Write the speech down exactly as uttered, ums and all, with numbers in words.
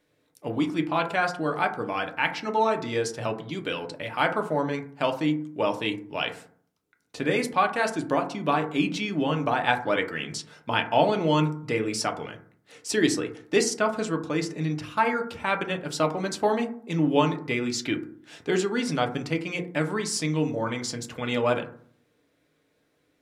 a weekly podcast where I provide actionable ideas to help you build a high-performing, healthy, wealthy life. Today's podcast is brought to you by A G one by Athletic Greens, my all-in-one daily supplement. Seriously, this stuff has replaced an entire cabinet of supplements for me in one daily scoop. There's a reason I've been taking it every single morning since twenty eleven.